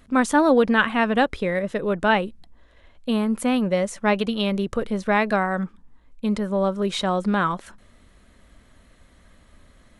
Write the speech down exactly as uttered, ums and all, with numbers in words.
Marcella would not have it up here if it would bite. And saying this, Raggedy Andy put his rag arm into the lovely shell's mouth.